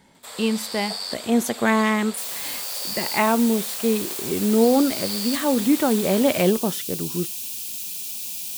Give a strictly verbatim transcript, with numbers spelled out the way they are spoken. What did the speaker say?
Insta. Instagram. Der er måske nogen... Vi har jo lyttere i alle aldre, skal du huske.